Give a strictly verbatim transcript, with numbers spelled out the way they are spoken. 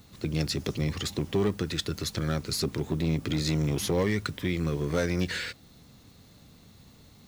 От Агенция Пътна инфраструктура пътищата в страната са проходими при зимни условия, като има въведени